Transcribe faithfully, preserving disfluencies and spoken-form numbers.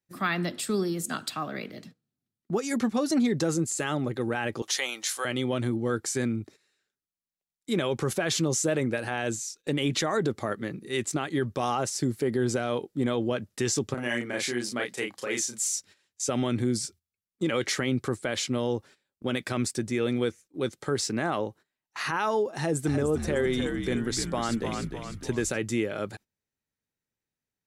crime that truly is not tolerated. What you're proposing here doesn't sound like a radical change for anyone who works in, you know, a professional setting that has an H R department. It's not your boss who figures out, you know, what disciplinary measures might take place. It's someone who's, you know, a trained professional when it comes to dealing with, with personnel. How has the, has military, the military been responding, been responding to this idea of